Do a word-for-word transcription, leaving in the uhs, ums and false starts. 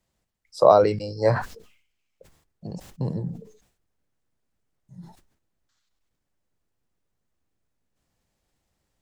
soal ininya. Mm-mm.